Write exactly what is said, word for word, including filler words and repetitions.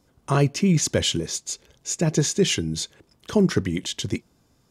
I T specialists, statisticians contribute to the